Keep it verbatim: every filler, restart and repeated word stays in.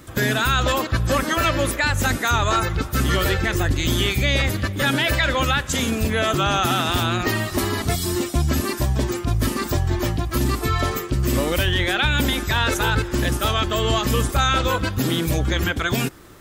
Porque una busca se acaba y yo dije hasta aquí llegué, ya me cargó la chingada. Logré llegar a mi casa, estaba todo asustado, mi mujer me preguntó